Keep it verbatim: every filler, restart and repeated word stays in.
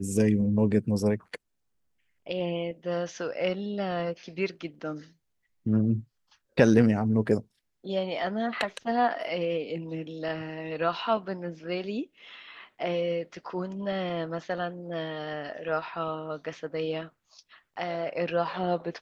ازاي من وجهة نظرك؟ إيه ده سؤال آه، كبير جدا. مم. اتكلمي عنه كده. يعني أنا حاسة إيه إن الراحة بالنسبة لي إيه تكون آه، مثلا آه، راحة جسدية. آه، الراحة